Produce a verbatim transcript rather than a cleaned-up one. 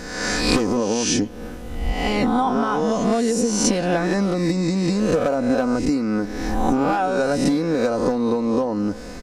Poi tu la conosci? Eh, no, ma voglio sentirla. Vedendo un din din din per la mattina. La latina che la ton don don.